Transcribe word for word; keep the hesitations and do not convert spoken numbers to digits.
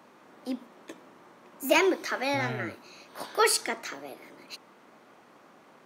い全部食べられない、うん、ここしか食べられない。